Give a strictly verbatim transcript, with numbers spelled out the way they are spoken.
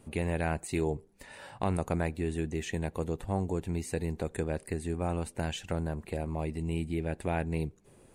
generáció. Annak a meggyőződésének adott hangot, miszerint a következő választásra nem kell majd négy évet várni.